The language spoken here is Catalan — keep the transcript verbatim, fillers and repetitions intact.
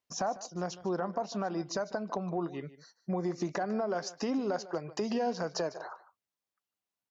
Saps les podran personalitzar tant com vulguin, modificant-ne l'estil, les plantilles, etcètera.